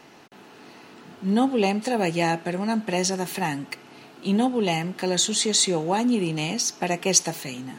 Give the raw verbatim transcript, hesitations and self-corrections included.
No volem treballar per a una empresa de franc i no volem que l'associació guanyi diners per aquesta feina.